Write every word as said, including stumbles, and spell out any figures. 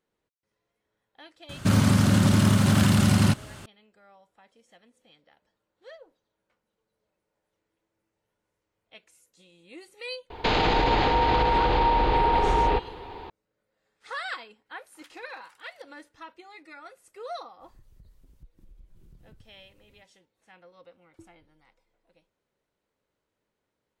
Okay. Cannon Girl five two seven stand up. Woo! Excuse me? Hi, I'm Sakura. I'm the most popular girl in school. Okay, maybe I should sound a little bit more excited than that. Okay.